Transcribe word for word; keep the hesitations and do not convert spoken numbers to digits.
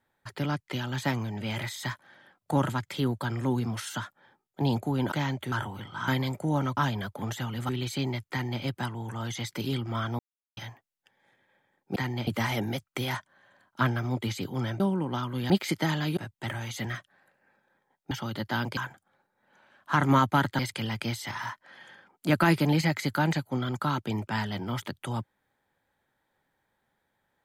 lattialla sängyn vieressä, korvat hiukan luimussa, niin kuin kääntyi varuillainen kuono aina kun se oli yli sinne tänne epäluuloisesti ilmaan nukkien. Tänne mitä hemmettiä, Anna mutisi unen joululauluja, miksi täällä jöppäröisenä? Me soitetaankin. Harmaa parta keskellä kesää, ja kaiken lisäksi kansakunnan kaapin päälle nostettua